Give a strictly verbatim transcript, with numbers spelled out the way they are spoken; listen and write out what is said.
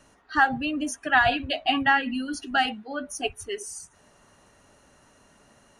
have been described and are used by both sexes.